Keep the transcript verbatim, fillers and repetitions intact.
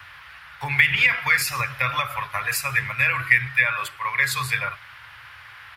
Convenía pues adaptar la fortaleza de manera urgente a los progresos del arte.